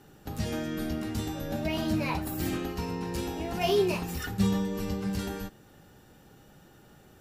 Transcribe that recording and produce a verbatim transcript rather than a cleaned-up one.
Uranus. Uranus.